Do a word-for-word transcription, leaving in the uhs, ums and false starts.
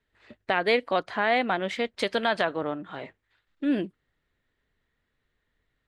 তাদের কথায় মানুষের চেতনা জাগরণ হয়। হুম।